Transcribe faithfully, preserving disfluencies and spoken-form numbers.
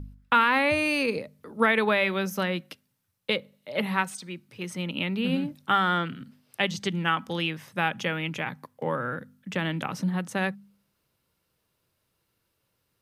I right away was like, it it has to be Pacey and Andy. Mm-hmm. Um, I just did not believe that Joey and Jack or Jen and Dawson had sex.